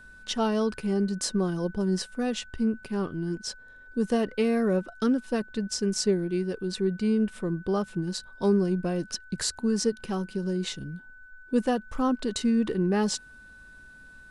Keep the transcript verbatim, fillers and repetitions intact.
child candid smile upon his fresh pink countenance, with that air of unaffected sincerity that was redeemed from bluffness only by its exquisite calculation, with that promptitude and mastery